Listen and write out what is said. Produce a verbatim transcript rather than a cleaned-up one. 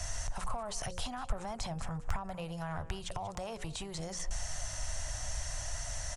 Of course, I cannot prevent him from promenading on our beach all day if he chooses.